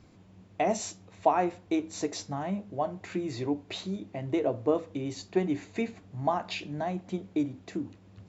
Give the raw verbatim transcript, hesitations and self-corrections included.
S five eight six nine one three zero P and date of birth is twenty fifth March nineteen eighty two